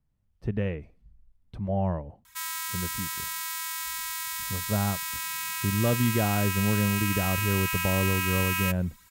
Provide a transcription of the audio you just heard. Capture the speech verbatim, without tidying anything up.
today, tomorrow, in the future. With that, we love you guys, and we're going to lead out here with the Barlow Girl again.